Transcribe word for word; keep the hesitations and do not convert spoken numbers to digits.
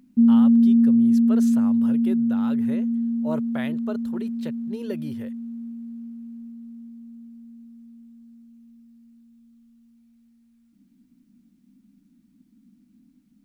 आपकी कमीज पर सांभर के दाग हैं और पैंट पर थोड़ी चटनी लगी है।